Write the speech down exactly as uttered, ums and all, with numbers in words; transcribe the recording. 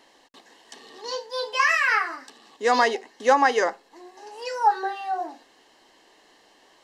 Ё-моё, ё-моё.